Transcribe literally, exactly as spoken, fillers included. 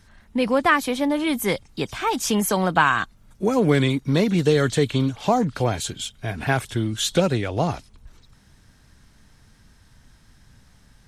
美国大学生的日子也太轻松了吧？ Well, Winnie, maybe they are taking hard classes and have to study a lot.